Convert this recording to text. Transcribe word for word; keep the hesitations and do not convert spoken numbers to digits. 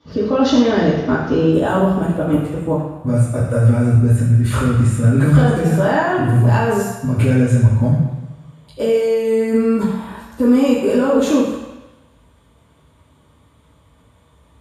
כי כל השנים האלה התפעתי ארבע חמש פעמים שבוע. ואז את בעצם בנבחרת ישראל? בנבחרת ישראל, ואז... מגיעה לאיזה מקום? תמיד, לא, שוב.